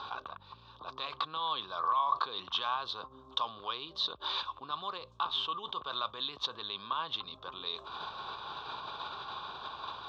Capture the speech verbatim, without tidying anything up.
La techno, il rock, il jazz, Tom Waits, un amore assoluto per la bellezza delle immagini, per le